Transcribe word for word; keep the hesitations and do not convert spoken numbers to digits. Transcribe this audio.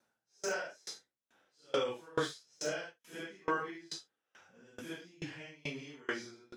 sets. So first set, fifty burpees, and then fifty hanging knee raises